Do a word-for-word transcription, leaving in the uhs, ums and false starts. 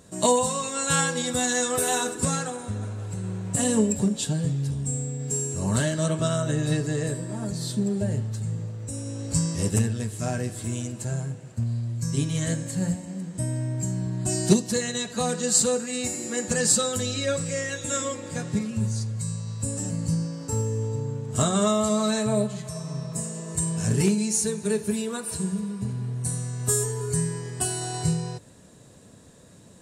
Oh, l'anima è un acquaro, è un concetto, non è normale vederla sul letto, vederle fare finta di niente. Tu te ne accorgi e sorridi, mentre sono io che non capisco. Oh, è logico, arrivi sempre prima tu.